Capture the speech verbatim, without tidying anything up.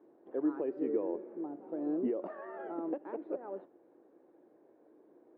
Every place I you go. My friend. Yeah. um, actually, I was...